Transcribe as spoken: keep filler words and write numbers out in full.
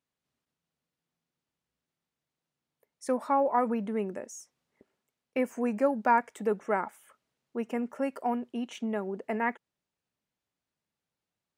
So how are we doing this? If we go back to the graph, we can click on each node and actually